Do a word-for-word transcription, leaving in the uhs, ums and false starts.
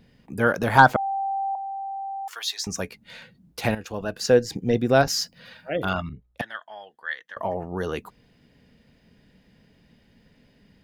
They're they're half first season's like ten or twelve episodes, maybe less. Right. Um, and they're all great. They're all really cool.